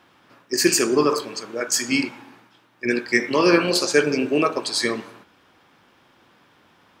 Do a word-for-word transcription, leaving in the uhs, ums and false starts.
es el seguro de responsabilidad civil, en el que no debemos hacer ninguna concesión.